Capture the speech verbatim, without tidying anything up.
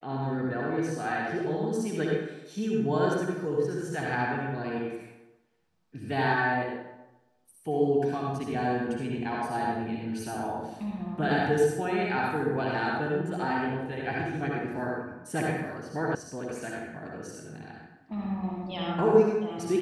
On the rebellious side, he almost seemed like he was the closest to having like that full come together between the outside and the inner self. Mm-hmm. But at this point, after what happened, I don't think I think he might be the far, second farthest. Marcus is like second farthest in that. Mm, yeah. Oh wait, yeah. Speaking